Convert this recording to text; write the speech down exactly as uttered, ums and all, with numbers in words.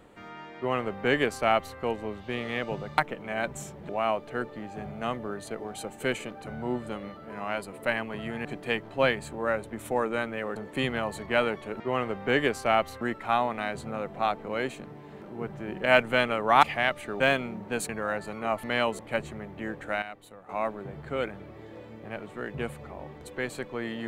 One of the biggest obstacles was being able to pocket nets wild turkeys in numbers that were sufficient to move them, you know, as a family unit to take place, whereas before then they were females together. To one of the biggest obstacles, recolonize another population. With the advent of rock capture, then this there has enough males to catch them in deer traps or however they could, and, and it was very difficult. It's basically you